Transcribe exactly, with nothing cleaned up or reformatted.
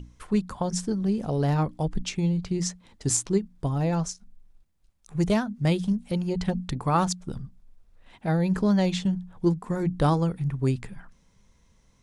if we constantly allow opportunities to slip by us without making any attempt to grasp them, our inclination will grow duller and weaker.